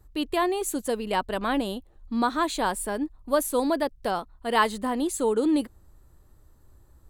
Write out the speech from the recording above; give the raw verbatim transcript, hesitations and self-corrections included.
पित्याने सुचविल्याप्रमाणे महाशासन व सोमदत्त राजधानी सोडून निघ.